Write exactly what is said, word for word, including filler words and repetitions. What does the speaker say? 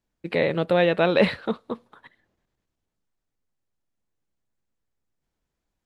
así que no te vaya tan lejos.